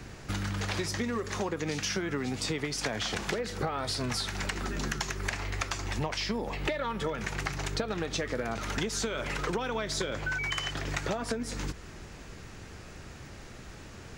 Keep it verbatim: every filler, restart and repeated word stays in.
There's been a report of an intruder in the T V station. Where's Parsons? Not sure. Get on to him. Tell them to check it out. Yes, sir. Right away, sir. Parsons?